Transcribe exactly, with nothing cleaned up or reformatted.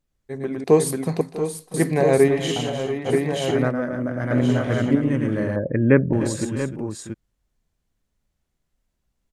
بالتوست. جبنة قريش. قريش. انا انا من محبين ال- اللب والسوسيس.